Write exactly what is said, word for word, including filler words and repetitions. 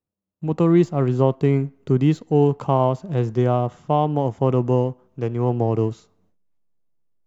Motorists are resorting to these old cars as they are far more affordable than newer models